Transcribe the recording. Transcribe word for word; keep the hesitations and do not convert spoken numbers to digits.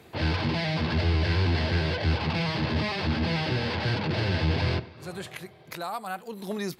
Das ist natürlich klar, man hat untenrum dieses